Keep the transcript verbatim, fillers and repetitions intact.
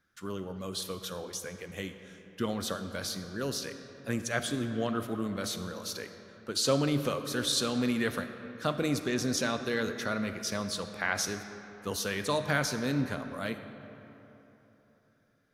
It's really where most folks are always thinking, hey, do I want to start investing in real estate? I think it's absolutely wonderful to invest in real estate. But so many folks, there's so many different companies, business out there that try to make it sound so passive. They'll say it's all passive income, right?